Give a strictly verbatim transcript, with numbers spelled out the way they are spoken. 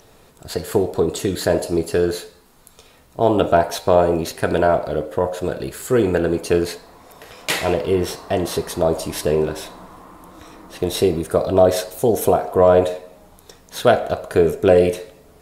I say four point two centimeters. On the back spine he's coming out at approximately three millimeters, and it is N six ninety stainless. As you can see, we've got a nice full flat grind, swept up curved blade,